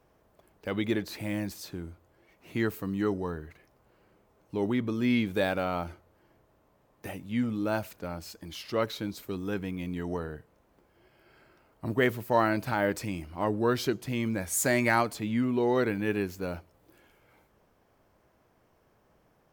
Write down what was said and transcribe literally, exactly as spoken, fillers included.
that we get a chance to hear from your word. Lord, we believe that uh, that you left us instructions for living in your word. I'm grateful for our entire team, our worship team that sang out to you, Lord, and it is the